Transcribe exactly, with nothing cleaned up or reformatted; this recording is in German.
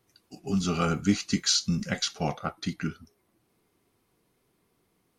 unsere wichtigsten Exportartikel.